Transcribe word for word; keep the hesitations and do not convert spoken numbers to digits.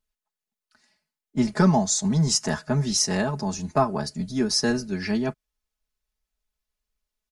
Il commence son ministère comme vicaire dans une paroisse du diocèse de Jayapura.